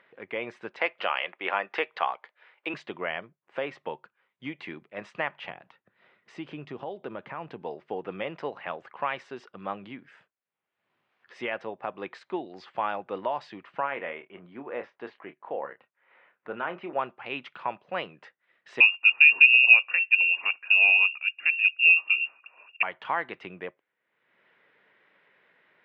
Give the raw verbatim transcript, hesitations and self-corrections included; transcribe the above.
against the tech giant behind TikTok, Instagram, Facebook, YouTube, and Snapchat, seeking to hold them accountable for the mental health crisis among youth. Seattle Public Schools filed the lawsuit Friday in U S District Court. The ninety-one page complaint said by targeting their